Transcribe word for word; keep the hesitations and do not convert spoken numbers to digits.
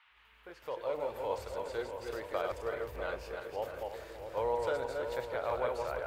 Please call oh one four seven two, three five three, nine six one, or alternatively check out our website